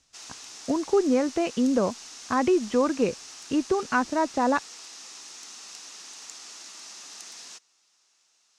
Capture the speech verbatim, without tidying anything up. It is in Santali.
ᱩᱱᱠᱩ ᱧᱮᱞᱛᱮ ᱤᱧᱫᱚ ᱟᱹᱰᱤ ᱡᱳᱨᱜᱮ ᱤᱛᱩᱱ ᱟᱥᱲᱟ ᱪᱟᱞᱟᱜ